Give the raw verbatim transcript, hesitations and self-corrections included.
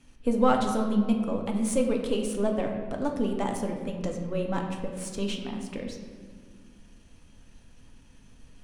His watch is only nickel and his cigarette case leather, but luckily that sort of thing doesn't weigh much with station masters.